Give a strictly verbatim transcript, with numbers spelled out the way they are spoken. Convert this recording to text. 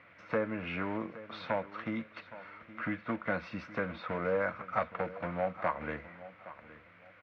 système géocentrique plutôt qu'un système solaire à proprement parler.